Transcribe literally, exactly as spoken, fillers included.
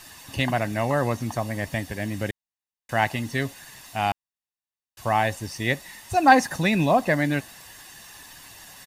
came out of nowhere. It wasn't something I think that anybody was tracking to. Uh, surprised to see it. It's a nice, clean look. I mean, there's